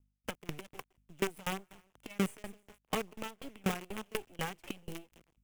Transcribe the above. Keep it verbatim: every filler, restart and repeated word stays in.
تقویت، جذام، کینسر اور دماغی بیماریوں کے علاج کے لیے